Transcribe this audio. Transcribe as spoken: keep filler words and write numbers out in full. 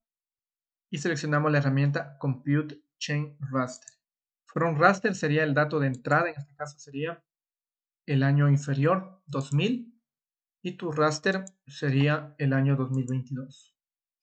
y seleccionamos la herramienta Compute Chain Raster. From Raster sería el dato de entrada, en este caso sería el año inferior, dos mil, y tu raster sería el año dos mil veintidós.